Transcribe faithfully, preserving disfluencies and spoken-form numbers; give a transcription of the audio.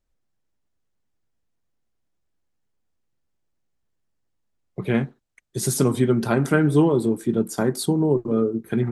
Okay. Ist das dann auf jedem Timeframe so, also auf jeder Zeitzone, oder kann ich